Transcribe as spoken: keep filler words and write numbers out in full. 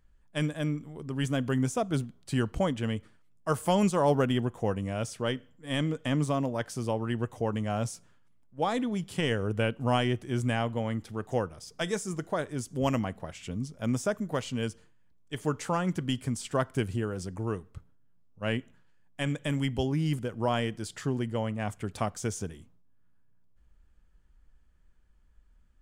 And and the reason I bring this up is, to your point, Jimmy, our phones are already recording us, right? Am- Amazon Alexa is already recording us. Why do we care that Riot is now going to record us? I guess is the que- is one of my questions. And the second question is, if we're trying to be constructive here as a group, right? And and we believe that Riot is truly going after toxicity,